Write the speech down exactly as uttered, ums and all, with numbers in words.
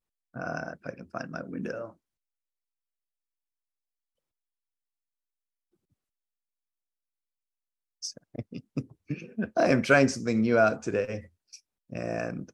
Uh, if I can find my window. Sorry. I am trying something new out today. And